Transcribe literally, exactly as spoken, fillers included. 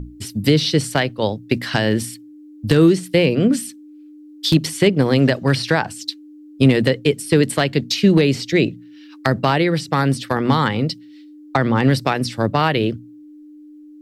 this vicious cycle because those things keep signaling that we're stressed. You know, that it, so it's like a two-way street. Our body responds to our mind. Our mind responds to our body.